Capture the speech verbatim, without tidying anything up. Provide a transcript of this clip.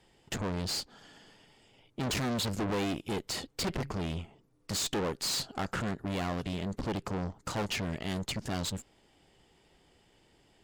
notorious in terms of the way it typically distorts our current reality and political culture and two thousand